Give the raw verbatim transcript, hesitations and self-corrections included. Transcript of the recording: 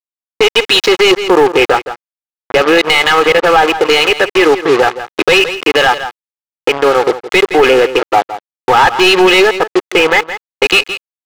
ये पीछे से इसको रोकेगा, जब नैना वगैरह सब आगे चले जाएंगे तब ये रोकेगा कि भाई इधर आ, इन दोनों को, फिर बोलेगा कि बात बात यही बोलेगा, सब कुछ सेम है, लेकिन